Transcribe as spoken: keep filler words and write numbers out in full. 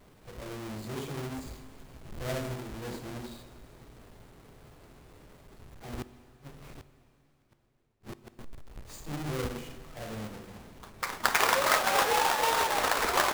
musicians, brothers and listeners. Steve Roach.